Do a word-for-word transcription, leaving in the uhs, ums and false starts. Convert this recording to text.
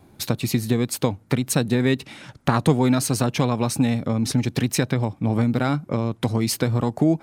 tisícdeväťstotridsaťdeväť. Táto vojna sa začala vlastne, myslím, že tridsiateho novembra toho istého roku.